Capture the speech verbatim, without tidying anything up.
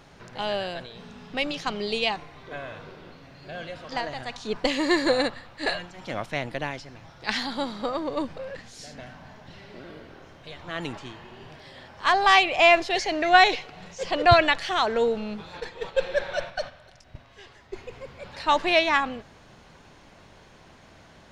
เออไม่มีคำเรียกแล้วเราเรียกเขาแล้วแต่จะคิดฉันเขียนว่าแฟนก็ได้ใช่ไหมได้ไหมพยักหน้าหนึ่งทีอะไรเอมช่วยฉันด้วยฉันโดนนักข่าวลุมเขาพยายาม